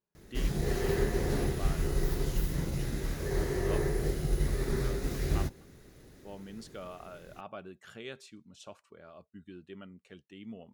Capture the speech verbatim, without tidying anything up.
hvor mennesker arbejdede kreativt med software og byggede det, man kaldte demoer